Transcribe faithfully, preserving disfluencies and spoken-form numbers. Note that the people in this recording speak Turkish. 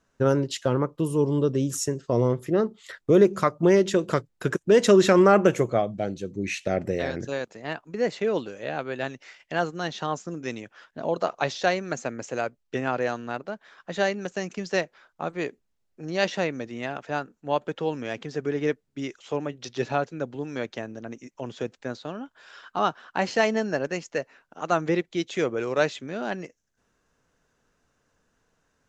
eldivenle çıkarmak da zorunda değilsin falan filan. Böyle kakmaya çal- kak- kakıtmaya çalışanlar da çok abi bence bu işlerde yani. Evet, evet. Yani bir de şey oluyor ya, böyle hani en azından şansını deniyor. Hani orada aşağı inmesen, mesela beni arayanlarda aşağı inmesen, kimse abi niye aşağı inmedin ya falan muhabbet olmuyor. Yani kimse böyle gelip bir sorma ce- cesaretinde bulunmuyor kendine, hani onu söyledikten sonra. Ama aşağı inenlere de işte adam verip geçiyor, böyle uğraşmıyor. Hani